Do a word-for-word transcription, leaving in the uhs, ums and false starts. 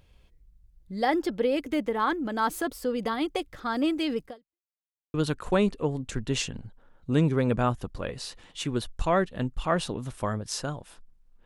Lunch break दे दुरान मनासब सुविधाएं ते खाने दे विकल्प It was a quaint old tradition lingering about the place. She was part and parcel of the farm itself.